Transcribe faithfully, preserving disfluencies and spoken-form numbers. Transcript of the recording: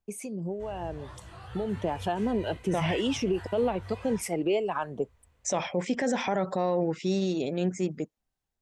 تحسي ان هو ممتع، فاهمه؟ ما صح. بتزهقيش وبيطلع الطاقه السلبيه اللي عندك. صح، وفي كذا حركة، وفي ان انت